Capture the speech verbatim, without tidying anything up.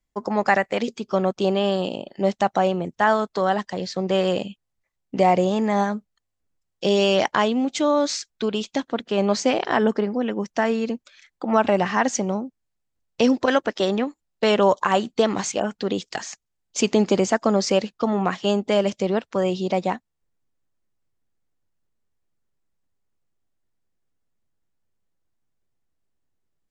como característico, no tiene, no está pavimentado, todas las calles son de, de arena. Eh, hay muchos turistas porque, no sé, a los gringos les gusta ir como a relajarse, ¿no? Es un pueblo pequeño, pero hay demasiados turistas. Si te interesa conocer como más gente del exterior, puedes ir allá.